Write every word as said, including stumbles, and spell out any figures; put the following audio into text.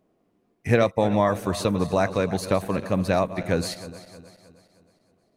hit up Omar for some of the Black Label stuff when it comes out, because